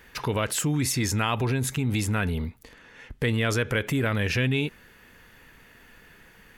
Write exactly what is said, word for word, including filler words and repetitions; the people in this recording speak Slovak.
Očkovať súvisí s náboženským vyznaním. Peniaze pre týrané ženy